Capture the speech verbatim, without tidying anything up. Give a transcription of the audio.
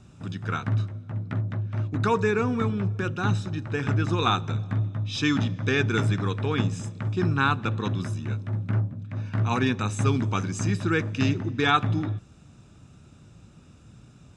de Crato. O caldeirão é um pedaço de terra desolada, cheio de pedras e grotões que nada produzia. A orientação do Padre Cícero é que o beato